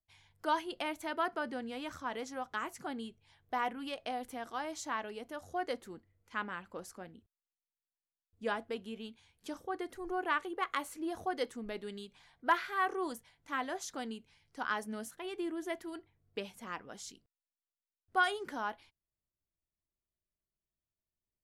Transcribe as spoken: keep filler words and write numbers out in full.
گاهی ارتباط با دنیای خارج رو قطع کنید، بر روی ارتقاء شرایط خودتون تمرکز کنید. یاد بگیرین که خودتون رو رقیب اصلی خودتون بدونید و هر روز تلاش کنید تا از نسخه دیروزتون بهتر باشید. با این کار